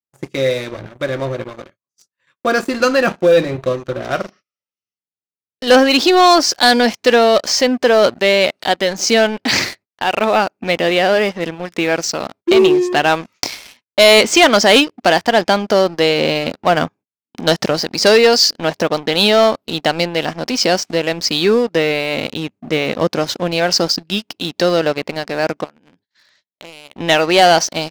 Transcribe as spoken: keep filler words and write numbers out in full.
Así que, bueno, veremos, veremos, veremos. Bueno, Sil, ¿dónde nos pueden encontrar? Los dirigimos a nuestro centro de atención, arroba merodeadores del multiverso en Instagram. Eh, síganos ahí para estar al tanto de, bueno, nuestros episodios, nuestro contenido y también de las noticias del M C U de, y de otros universos geek y todo lo que tenga que ver con eh, nerdeadas en